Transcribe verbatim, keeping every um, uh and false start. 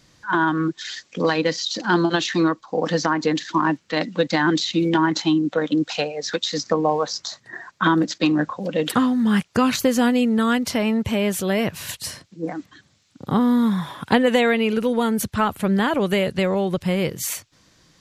Um, the latest uh, monitoring report has identified that we're down to nineteen breeding pairs, which is the lowest um, it's been recorded. Oh, my gosh, there's only nineteen pairs left. Yeah. Oh, and are there any little ones apart from that, or they're, they're all the pairs?